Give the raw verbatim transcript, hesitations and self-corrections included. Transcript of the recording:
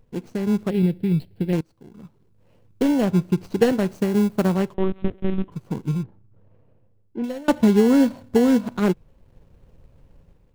eksamen fra en af byens privatskoler. Ingen af dem fik studentereksamen, for der var ikke råd til, at alle kunne få en. I en længere periode boede Arndt